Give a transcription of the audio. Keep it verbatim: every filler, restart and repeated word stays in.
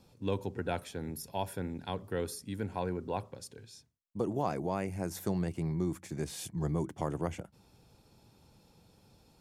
local productions often outgross even Hollywood blockbusters. But why? Why has filmmaking moved to this remote part of Russia?